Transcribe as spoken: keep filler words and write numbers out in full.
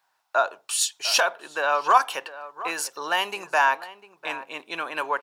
uh, shut, the rocket is landing back in, in you know in a